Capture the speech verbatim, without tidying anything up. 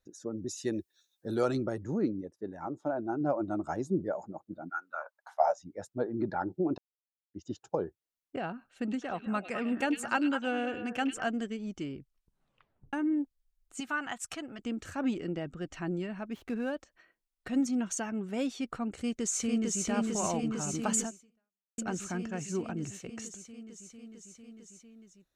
Das ist so ein bisschen Learning by Doing jetzt. Wir lernen voneinander und dann reisen wir auch noch miteinander quasi. Erstmal in Gedanken und richtig toll. Ja, finde ich auch. Mal eine ganz andere, eine ganz andere Idee. Ähm, Sie waren als Kind mit dem Trabi in der Bretagne, habe ich gehört. Können Sie noch sagen, welche konkrete Szene Sie da vor Augen haben? Was hat an Frankreich so angefixt?